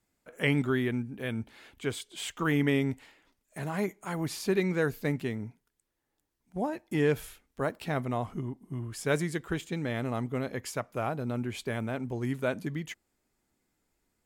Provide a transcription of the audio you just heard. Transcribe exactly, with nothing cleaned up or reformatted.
angry and, and just screaming. And I, I was sitting there thinking, what if Brett Kavanaugh, who, who says he's a Christian man, and I'm going to accept that and understand that and believe that to be true,